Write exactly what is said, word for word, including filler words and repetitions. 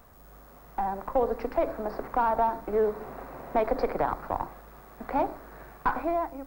and call that you take from a subscriber you make a ticket out for. Okay? Out here you